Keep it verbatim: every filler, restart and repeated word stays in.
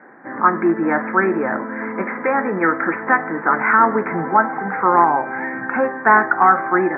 on B B S Radio, expanding your perspectives on how we can once and for all take back our freedom.